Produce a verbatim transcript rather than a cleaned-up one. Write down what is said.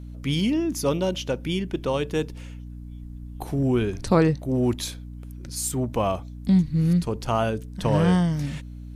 stabil, sondern stabil bedeutet cool, toll, gut, super, mhm. total toll. Ah.